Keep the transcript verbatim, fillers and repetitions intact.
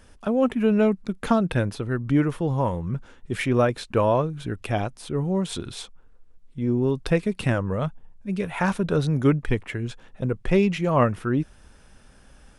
I want you to note the contents of her beautiful home, if she likes dogs or cats or horses. You will take a camera and get half a dozen good pictures and a page yarn for each.